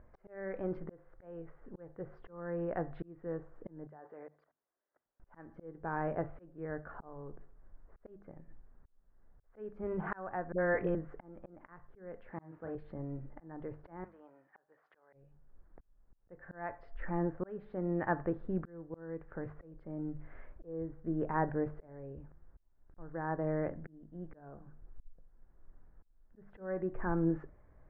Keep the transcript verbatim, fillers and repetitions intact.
enter into this space with the story of Jesus in the desert, tempted by a figure called Satan. Satan, however, is an inaccurate translation and understanding of the story. The correct translation of the Hebrew word for Satan is the adversary, or rather the ego. The story becomes